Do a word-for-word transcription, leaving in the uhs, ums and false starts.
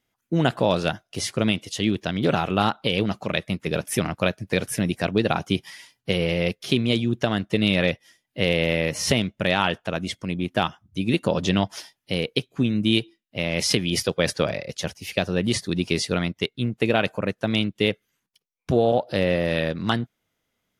Una cosa che sicuramente ci aiuta a migliorarla è una corretta integrazione, una corretta integrazione di carboidrati eh, che mi aiuta a mantenere eh, sempre alta la disponibilità di glicogeno eh, e quindi eh, si è visto, questo è certificato dagli studi, che sicuramente integrare correttamente può eh, mantenere